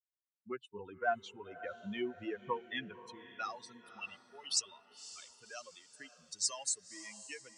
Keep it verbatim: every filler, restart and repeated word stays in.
which will eventually get the new vehicle into two thousand twenty-four. High fidelity treatment is also being given